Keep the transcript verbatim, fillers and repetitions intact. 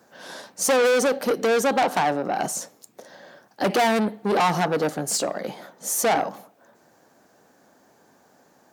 So there's a there's about five of us. Again, we all have a different story. So